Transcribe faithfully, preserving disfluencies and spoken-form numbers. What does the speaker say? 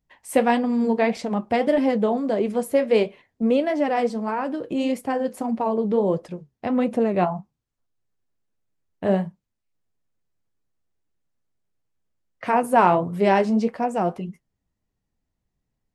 Você vai num lugar que chama Pedra Redonda e você vê Minas Gerais de um lado e o estado de São Paulo do outro. É muito legal. É. Casal, viagem de casal. Tem...